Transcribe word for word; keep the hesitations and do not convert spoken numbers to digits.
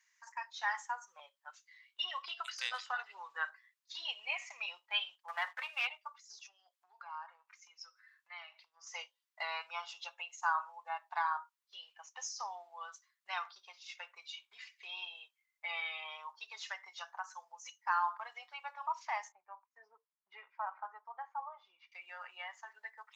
cascatear essas metas. E o que, que eu preciso da sua ajuda? Que nesse meio tempo, né, primeiro que eu preciso de um lugar, eu preciso, né, que você é, me ajude a pensar num lugar para quinhentas pessoas, né, o que, que a gente vai ter de buffet, é, o que, que a gente vai ter de atração musical, por exemplo, e vai ter uma festa, então eu preciso de fazer toda essa logística, e, eu, e é essa ajuda que eu preciso.